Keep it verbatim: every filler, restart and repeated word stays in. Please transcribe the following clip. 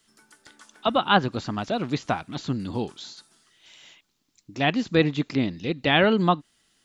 अब आजको समाचार विस्तारमा सुन्नुहोस्। ग्ल्याडिस बेरिजिक्लियनले ड्यारल मक